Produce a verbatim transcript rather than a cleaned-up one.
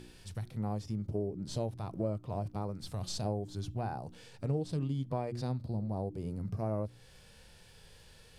to recognise the importance of that work-life balance for ourselves as well, and also lead by example on well-being and priority.